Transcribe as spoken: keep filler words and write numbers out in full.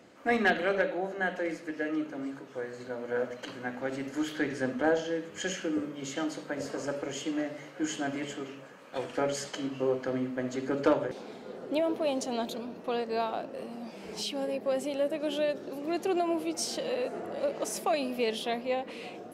No i nagroda główna to jest wydanie tomiku poezji laureatki w nakładzie dwustu egzemplarzy. W przyszłym miesiącu Państwa zaprosimy już na wieczór autorski, bo tomik będzie gotowy. Nie mam pojęcia, na czym polega y, siła tej poezji, dlatego że w ogóle trudno mówić y, o swoich wierszach. Ja